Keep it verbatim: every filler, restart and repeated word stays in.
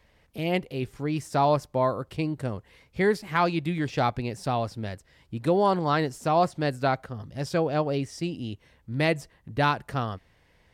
and a free Solace bar or King Cone. Here's how you do your shopping at Solace Meds. You go online at solace meds dot com, S O L A C E, meds dot com.